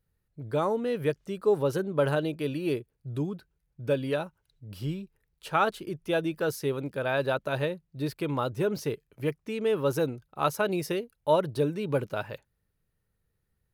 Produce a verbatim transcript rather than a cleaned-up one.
गाँव में व्यक्ति को वजन बढ़ाने के लिए दूध, दलिया, घी, छाछ इत्यादि का सेवन कराया जाता है जिसके माध्यम से व्यक्ति में वजन आसानी से और जल्दी बढ़ता है।